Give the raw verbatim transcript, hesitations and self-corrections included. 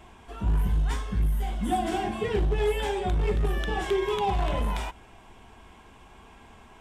Yo, let's get the air, make some fucking noise!